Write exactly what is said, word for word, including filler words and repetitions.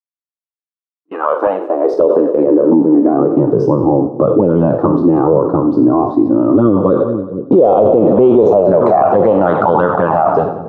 You know, if anything, I still think they end up moving a guy like Hampus Lindholm, but whether that comes now or comes in the offseason, I don't know. But yeah, I think Vegas has no cap. They're getting like, oh, they're going to have to